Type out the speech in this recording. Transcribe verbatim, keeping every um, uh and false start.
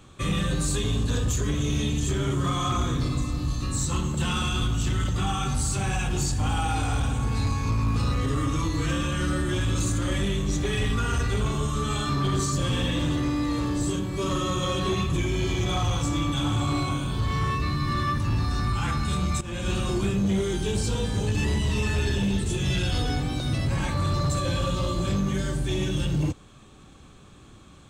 Can't seem to treat you right. Sometimes you're not satisfied. You're the winner in a strange game I don't understand. Sympathy to yours denied. I can tell when you're disappointed. I can tell when you're feeling